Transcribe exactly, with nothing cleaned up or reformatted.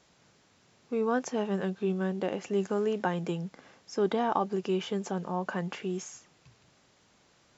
we want to have an agreement that is legally binding so there are obligations on all countries